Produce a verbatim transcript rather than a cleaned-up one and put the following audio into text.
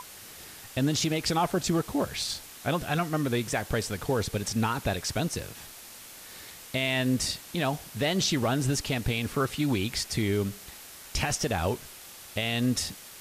And then she makes an offer to her course. I don't I don't remember the exact price of the course, but it's not that expensive. And, you know, then she runs this campaign for a few weeks to test it out. And